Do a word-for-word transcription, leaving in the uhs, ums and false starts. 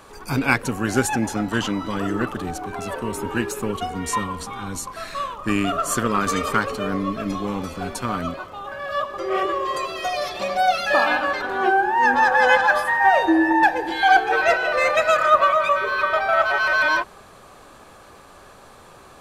An act of resistance envisioned by Euripides, because of course the Greeks thought of themselves as the civilizing factor in, in the world of their time.